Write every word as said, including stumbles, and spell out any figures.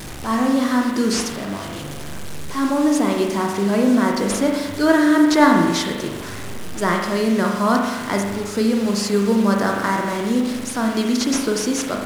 برای هم دوست بمانیم. تمام زنگ تفریح‌های مدرسه دور هم جمع می‌شدیم. زنگ‌های نهار از بوفه موسیو و مادام ارمنی ساندویچ سوسیس با